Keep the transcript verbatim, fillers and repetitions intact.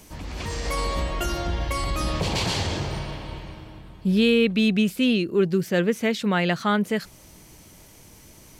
ये BBC Urdu service है। शुमाइला खान से